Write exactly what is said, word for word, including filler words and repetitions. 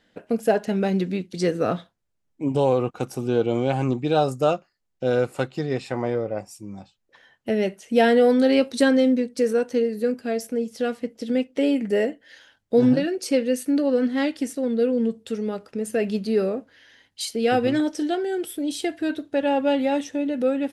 Yapmak zaten bence büyük bir ceza. Doğru, katılıyorum ve hani biraz da e, fakir yaşamayı öğrensinler. Evet, yani onlara yapacağın en büyük ceza televizyon karşısında itiraf ettirmek değil de Hı hı, onların çevresinde olan herkese onları unutturmak. Mesela gidiyor işte, hı ya beni hı, hatırlamıyor musun? İş yapıyorduk beraber, ya şöyle böyle